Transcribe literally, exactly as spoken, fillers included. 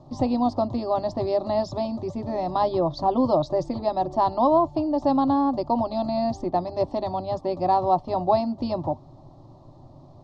Seguimos contigo en este viernes veintisiete de mayo. Saludos de Silvia Merchán. Nuevo fin de semana de comuniones y también de ceremonias de graduación. Buen tiempo.